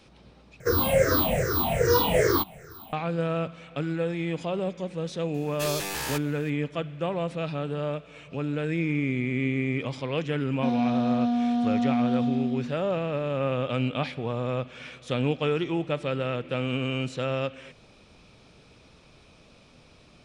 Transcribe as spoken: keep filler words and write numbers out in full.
على الذي خلق فسوى والذي قدر فهدى والذي أخرج المرعى فجعله غثاء أحوى سنقرئك فلا تنسى